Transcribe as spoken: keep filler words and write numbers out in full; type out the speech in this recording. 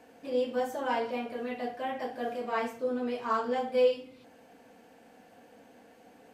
फिर बस और ऑयल टैंकर में टक्कर टक्कर के बायस दोनों में आग लग गई।